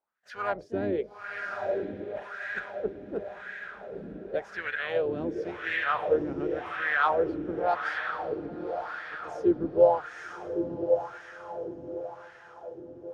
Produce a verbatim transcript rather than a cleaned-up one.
That's what I'm saying. Next to an A O L C D offering one hundred free hours, perhaps, at the Super Bowl.